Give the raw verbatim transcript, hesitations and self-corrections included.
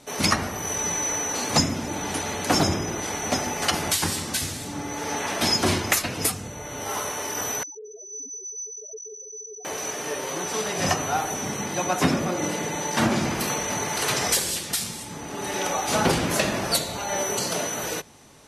要把这个放进去。